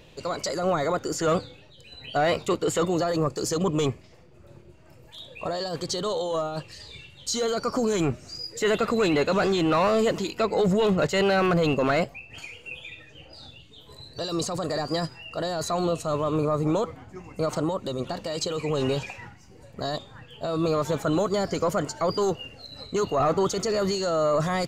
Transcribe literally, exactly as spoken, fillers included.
Các bạn chạy ra ngoài các bạn tự sướng. Đấy, chỗ tự sướng cùng gia đình hoặc tự sướng một mình. Còn đây là cái chế độ uh, chia ra các khung hình, chia ra các khung hình để các bạn nhìn nó hiển thị các ô vuông ở trên uh, màn hình của máy. Đây là mình xong phần cài đặt nhá. Còn đây là xong phần mình vào phần mode. Mình vào phần mode để mình tắt cái chế độ khung hình đi. Đấy. Uh, mình vào phần mode nhá thì có phần auto. Như của auto trên chiếc L G G hai